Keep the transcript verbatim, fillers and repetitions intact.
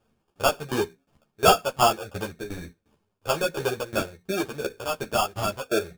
รัฐบุตรและประธานองค์คณะมนตรีทำหน้าที่ดำแหน่งเพื่อสำเร็จพระราชทานผ่านพระองค์